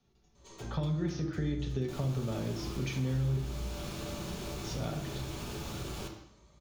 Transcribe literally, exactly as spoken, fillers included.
Congress agreed to the compromise, which narrowly sacked.